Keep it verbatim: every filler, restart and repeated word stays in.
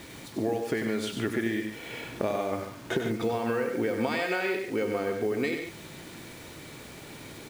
world-famous graffiti uh, conglomerate. We have Maya Knight, we have my boy Nate.